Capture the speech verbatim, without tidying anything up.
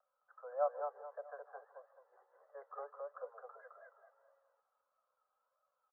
scolaire devient catastrophique. L'école comme cauchemar.